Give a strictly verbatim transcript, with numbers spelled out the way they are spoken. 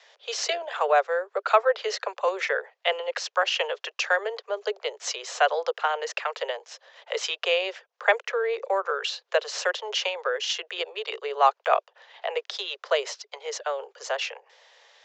He soon, however, recovered his composure, and an expression of determined malignancy settled upon his countenance, as he gave peremptory orders that a certain chamber should be immediately locked up, and the key placed in his own possession.